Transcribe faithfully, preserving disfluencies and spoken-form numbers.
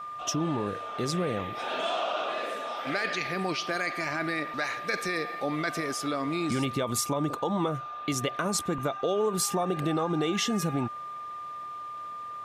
جمهور اسرائیل. وجه مشترک همه وحدت امت اسلامی. Unity of Islamic Ummah is the aspect that all of Islamic denominations have in